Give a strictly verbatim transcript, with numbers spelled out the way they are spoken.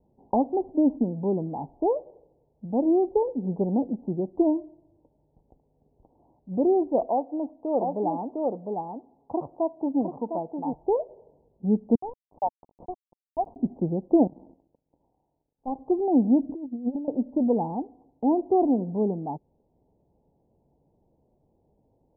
oltmish beshning bo'linmasi bir yuz yigirma ikkiga teng. bir yuz oltmish to'rt bilan bilan qirq sakkizning ko'paytmasi yetti ming ikkiga teng. sakkiz ming yetti yuz yigirma ikki bilan o'n to'rtning bo'linmasi